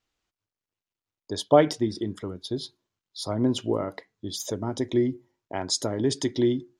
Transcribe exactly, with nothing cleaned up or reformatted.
Despite these influences, Simon's work is thematically and stylistically